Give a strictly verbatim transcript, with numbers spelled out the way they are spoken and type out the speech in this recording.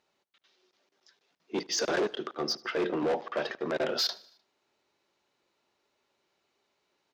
He decided to concentrate on more practical matters.